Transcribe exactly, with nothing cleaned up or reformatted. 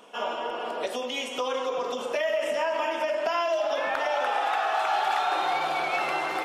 Es un día histórico porque ustedes se han manifestado.